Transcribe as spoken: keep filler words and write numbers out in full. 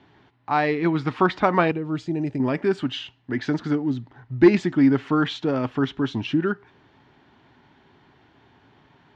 I it was the first time I had ever seen anything like this, which makes sense because it was basically the first uh, first-person shooter.